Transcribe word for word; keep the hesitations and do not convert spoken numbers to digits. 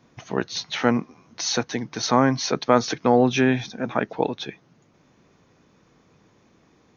for its trend-setting designs, advanced technology, and high quality.